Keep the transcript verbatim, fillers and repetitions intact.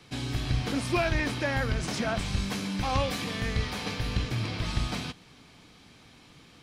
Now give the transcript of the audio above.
Cause what is there is just okay.